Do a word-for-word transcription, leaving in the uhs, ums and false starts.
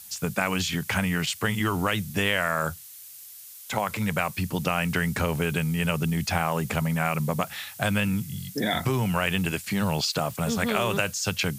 So that that was your kind of your spring. You're right there talking about people dying during COVID and, you know, the new tally coming out and blah, blah. And then yeah. boom, right into the funeral stuff. And I was mm-hmm. like, oh, that's such a